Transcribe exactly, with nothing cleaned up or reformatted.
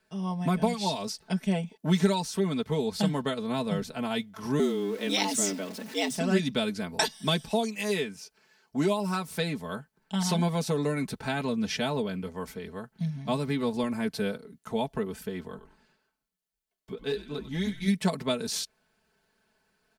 Oh my, my gosh. point was, okay, we could all swim in the pool. Some were better than others, and I grew in yes. my swimming ability. Yes, it's a like... really bad example. My point is, we all have favour. Uh-huh. Some of us are learning to paddle in the shallow end of our favour. Mm-hmm. Other people have learned how to cooperate with favour. But it, you, you talked about it as